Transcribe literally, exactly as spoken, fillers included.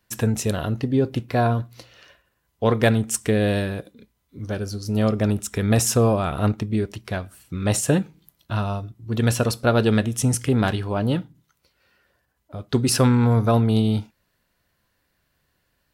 rezistencie na antibiotika, organické versus neorganické mäso a antibiotika v mäse. A budeme sa rozprávať o medicínskej marihuane. Tu by som veľmi